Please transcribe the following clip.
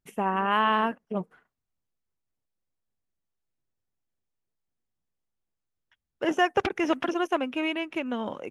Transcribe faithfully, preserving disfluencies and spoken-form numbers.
Exacto. Exacto, porque son personas también que vienen que no,